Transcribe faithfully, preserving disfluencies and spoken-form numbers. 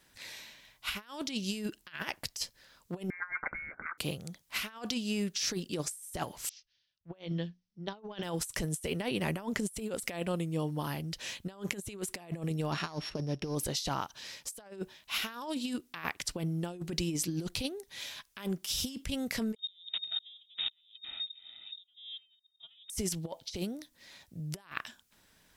How do you act when you're working? How do you treat yourself when no one else can see? No, you know, no one can see what's going on in your mind. No one can see what's going on in your house when the doors are shut. So how you act when nobody is looking, and keeping committed is watching, that